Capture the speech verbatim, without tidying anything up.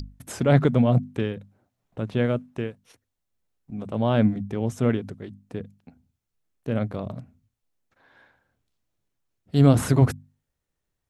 辛いこともあって、立ち上がって、また前向いてオーストラリアとか行って、で、なんか、今すごく